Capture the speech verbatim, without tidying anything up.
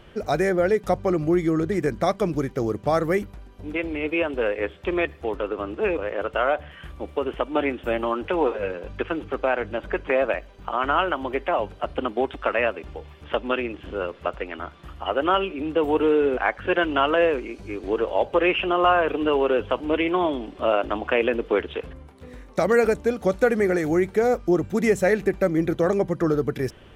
அதேவேளை கப்பலும் மூழ்கியுள்ளது. இதன் தாக்கம் குறித்த ஒரு பார்வை. இந்தியன் நேவி அந்த எஸ்டிமேட் போட்டது வந்து ஏறத்தாழ முப்பது சப்மரீன்ஸ் வேணும்ட்டு ஒரு டிஃபென்ஸ் ப்ரிப்பேர்ட்னஸ்க்கு தேவை. ஆனால் நம்ம கிட்ட அத்தனை போட்ஸ் கிடையாது இப்போ சப்மரீன்ஸ் பாத்தீங்கன்னா. அதனால் இந்த ஒரு ஆக்சிடென்ட்னால ஒரு ஆபரேஷனலா இருந்த ஒரு சப்மரீனும் நம்ம கையில இருந்து போயிடுச்சு. தமிழகத்தில் கொத்தடிமைகளை ஒழிக்க ஒரு புதிய செயல் திட்டம் இன்று தொடங்கப்பட்டுள்ளது பற்றி